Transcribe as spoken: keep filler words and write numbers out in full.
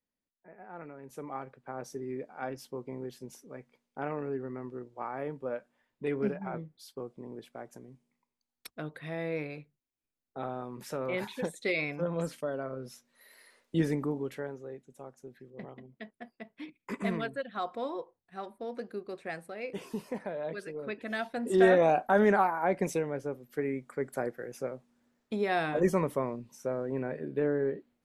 I, I don't know, in some odd capacity, I spoke English since like I don't really remember why, but they would have hmm spoken English back to me. Okay. Um, so for the Interesting. most part, I was using Google Translate to talk to the people around And was me. it helpful? Helpful, the Google Translate? Yeah, Was it actually, quick enough and stuff? yeah. I mean, I, I consider myself a pretty quick typer, so at Yeah. least on the phone. So, you know, there.